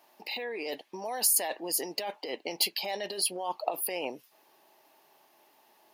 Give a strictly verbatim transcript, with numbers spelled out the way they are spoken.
period, Morissette was inducted into Canada's Walk of Fame.